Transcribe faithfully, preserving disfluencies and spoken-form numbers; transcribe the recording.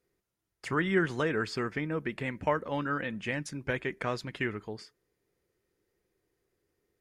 Three years later Cerveno became part owner in Jansen Beckett Cosmeceuticals.